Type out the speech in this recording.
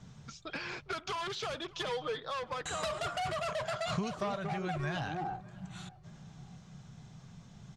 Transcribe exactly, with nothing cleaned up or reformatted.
The dog's trying to kill me. Oh my god. Who thought of doing that?